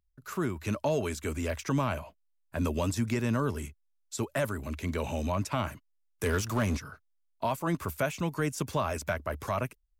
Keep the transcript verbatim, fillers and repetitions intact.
crew can always go the extra mile, and the ones who get in early so everyone can go home on time. There's Grainger, offering professional-grade supplies backed by product